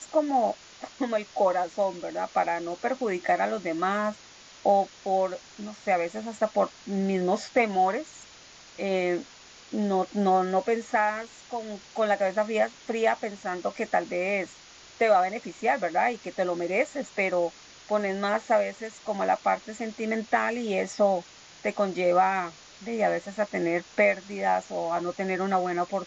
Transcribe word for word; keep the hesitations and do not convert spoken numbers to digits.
como, como el corazón, ¿verdad? Para no perjudicar a los demás o por, no sé, a veces hasta por mismos temores, eh, no, no, no pensás con, con la cabeza fría, fría pensando que tal vez te va a beneficiar, ¿verdad? Y que te lo mereces, pero pones más a veces como la parte sentimental y eso te conlleva de a veces a tener pérdidas o a no tener una buena oportunidad.